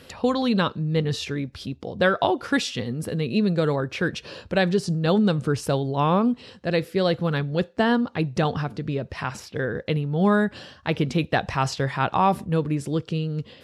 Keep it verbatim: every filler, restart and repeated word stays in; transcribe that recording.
totally not ministry people. They're all Christians and they even go to our church, but I've just known them for so long that I feel like when I'm with them, I don't have to be a pastor anymore. I can take that pastor hat off. Nobody's looking